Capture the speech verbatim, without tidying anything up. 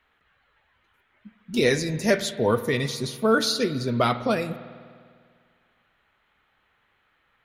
Gaziantepspor finished his first season by playing